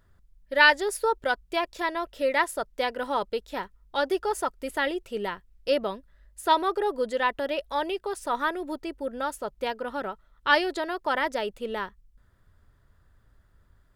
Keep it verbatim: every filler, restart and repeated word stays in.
ରାଜସ୍ୱ ପ୍ରତ୍ୟାଖ୍ୟାନ ଖେଡ଼ା ସତ୍ୟାଗ୍ରହ ଅପେକ୍ଷା ଅଧିକ ଶକ୍ତିଶାଳୀ ଥିଲା ଏବଂ ସମଗ୍ର ଗୁଜରାଟରେ ଅନେକ ସହାନୁଭୂତିପୂର୍ଣ୍ଣ ସତ୍ୟାଗ୍ରହର ଆୟୋଜନ କରାଯାଇଥିଲା ।